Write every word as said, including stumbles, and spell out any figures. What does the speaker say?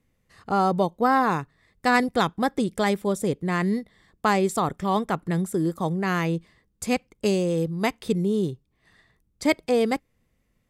เอ่อบอกว่าการกลับมติไกลโฟเซตนั้นไปสอดคล้องกับหนังสือของนายเท็ด เอ แมคคินนีย์เท็ด เอ